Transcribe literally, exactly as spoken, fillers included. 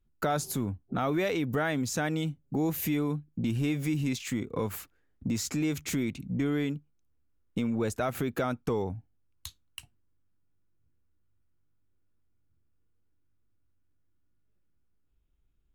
Castle na where Ibrahim Sani go feel the heavy history of the slave trade during im West African tour.